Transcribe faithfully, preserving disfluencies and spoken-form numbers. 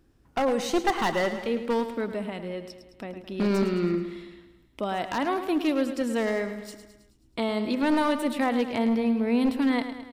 Oh, was she beheaded? They both were beheaded by the guillotine. Mm. But I don't think it was deserved. And even though it's a tragic ending, Marie Antoinette